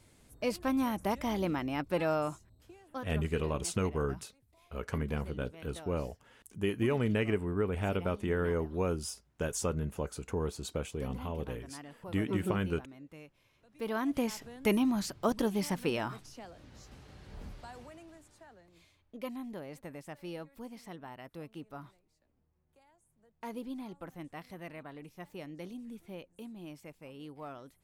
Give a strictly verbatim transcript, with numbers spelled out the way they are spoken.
España ataca a Alemania, pero... And you get a lot of snowbirds uh, coming down for that as well. The the only negative we really had about the area was that sudden influx of tourists, especially on holidays. Do, do you find that... Pero antes tenemos otro desafío. Ganando este desafío puedes salvar a tu equipo. Adivina el porcentaje de revalorización del índice M S C I World